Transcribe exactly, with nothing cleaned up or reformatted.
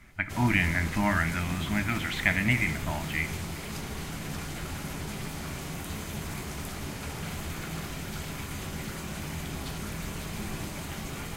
like Odin and Thor and those, like those are Scandinavian mythology.